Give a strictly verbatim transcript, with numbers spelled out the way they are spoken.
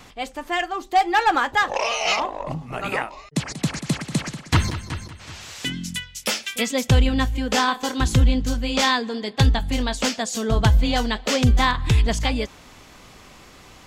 Este cerdo usted no lo mata. ¿No? María. No, no. Es la historia de una ciudad, forma sur en tu dial, donde tanta firma suelta solo vacía una cuenta. Las calles...